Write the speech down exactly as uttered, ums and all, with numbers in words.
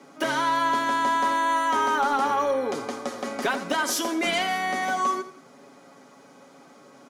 Когда шумел